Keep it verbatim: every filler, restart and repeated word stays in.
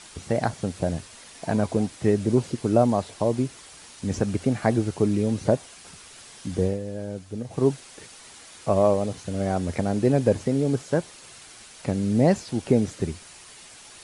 بس هي احسن سنه. انا كنت دروسي كلها مع صحابي، مثبتين حجز كل يوم سبت، ب... بنخرج. اه وانا في ثانويه عامه كان عندنا درسين يوم السبت، كان ماس وكيمستري.